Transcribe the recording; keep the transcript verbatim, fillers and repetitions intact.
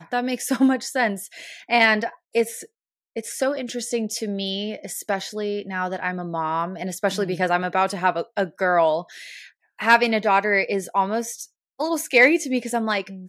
that makes so much sense. And it's It's so interesting to me, especially now that I'm a mom, and especially mm-hmm. because I'm about to have a, a girl. Having a daughter is almost a little scary to me because I'm like,